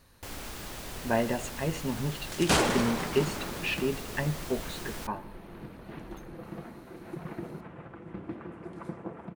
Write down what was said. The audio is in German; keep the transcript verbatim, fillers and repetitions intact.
Weil das Eis noch nicht dicht genug ist, besteht Einbruchsgefahr.